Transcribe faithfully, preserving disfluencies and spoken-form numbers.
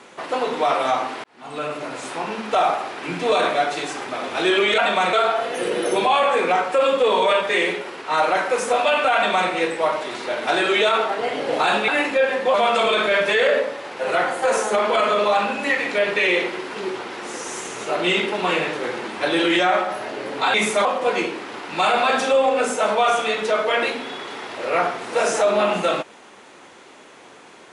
రక్తము ద్వారా మనల్ని తన సొంత ఇంటి వారిగా చేసుకున్నారు. హల్లెలూయా. మనగా కుమారుడి రక్తముతో అంటే ఆ రక్త సంబంధాన్ని మనకి ఏర్పాటు చేశాడు. హల్లెలూయా. అన్నిటికంటే సంబంధముల కంటే రక్త సంబంధము అన్నిటికంటే సమీపమైనటువంటి. హల్లెలూయా. అది సంపది మన మధ్యలో ఉన్న సహవాసం ఏం చెప్పండి? రక్త సంబంధం.